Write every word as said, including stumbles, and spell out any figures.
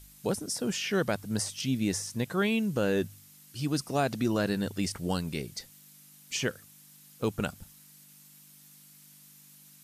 Wasn't so sure about the mischievous snickering, but he was glad to be let in at least one gate. Sure, open up.